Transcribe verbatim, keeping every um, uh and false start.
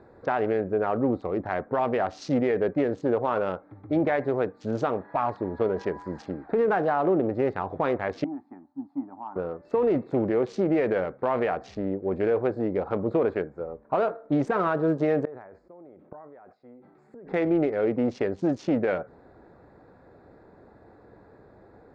家里面真的要入手一台 Bravia 系列的电视的话呢，应该就会直上八十五寸的显示器。推荐大家，如果你们今天想要换一台新的显示器的话呢 ，Sony 主流系列的 Bravia 七，我觉得会是一个很不错的选择。好的，以上啊就是今天这台 Sony Bravia 七 四 K Mini L E D 显示器的